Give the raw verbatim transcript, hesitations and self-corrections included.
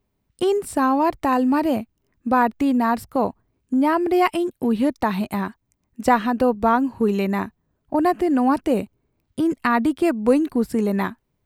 ᱤᱧ ᱥᱟᱶᱟᱨ ᱛᱟᱞᱢᱟ ᱨᱮ ᱵᱟᱹᱲᱛᱤ ᱱᱟᱨᱥ ᱠᱚ ᱧᱟᱢ ᱨᱮᱭᱟᱜ ᱤᱧ ᱩᱭᱦᱟᱹᱨ ᱛᱟᱦᱮᱸᱜᱼᱟ ᱡᱟᱦᱟᱸ ᱫᱚ ᱵᱟᱝ ᱦᱩᱭ ᱞᱮᱱᱟ, ᱚᱱᱟᱛᱮ ᱱᱚᱶᱟᱛᱮ ᱤᱧ ᱟᱹᱰᱤᱜᱮ ᱵᱟᱹᱧ ᱠᱩᱥᱤ ᱞᱮᱱᱟ ᱾